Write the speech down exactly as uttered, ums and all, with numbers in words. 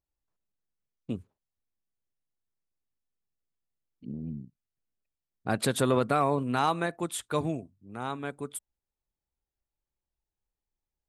हम्म, अच्छा चलो बताओ, ना मैं कुछ कहूं, ना मैं कुछ।